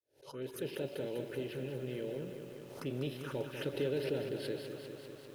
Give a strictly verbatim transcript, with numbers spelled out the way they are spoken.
Größte Stadt der Europäischen Union, die nicht Hauptstadt ihres Landes ist.